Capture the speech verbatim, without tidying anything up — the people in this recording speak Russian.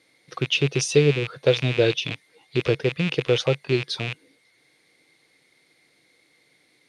Включили серию двухэтажной дачи, и по тропинке прошла к крыльцу.